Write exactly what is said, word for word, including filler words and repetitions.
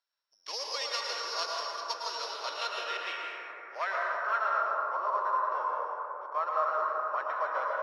దోబై దొంగలు ఆ చుట్టుపక్కల అల్లర్లు రేపి వాళ్ళ దుకాణాలను కొల్లగొట్టడంతో దుకాణదారులు మండిపడ్డారు.